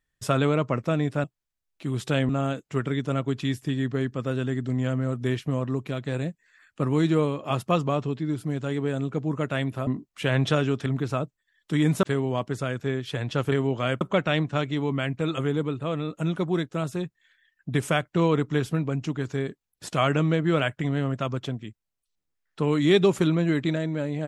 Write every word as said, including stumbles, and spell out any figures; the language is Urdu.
سالے وغیرہ پڑھتا نہیں تھا کہ اس ٹائم نہ ٹویٹر کی طرح کوئی چیز تھی کہ بھائی پتہ چلے کہ دنیا میں اور دیش میں اور لوگ کیا کہہ رہے ہیں. پر وہی جو آس پاس بات ہوتی تھی اس میں یہ تھا کہ بھائی انل کپور کا ٹائم تھا شہنشاہ جو فلم کے ساتھ, تو یہ ان سب وہ واپس آئے تھے, شہنشاہ پھر وہ غائب کا ٹائم تھا کہ وہ مینٹل اویلیبل تھا, اور انل کپور ایک طرح سے ڈیفیکٹو ریپلیسمنٹ بن چکے تھے اسٹارڈم میں بھی اور ایکٹنگ میں امیتابھ بچن کی. تو یہ دو فلمیں جو ایٹی نائن میں آئی ہیں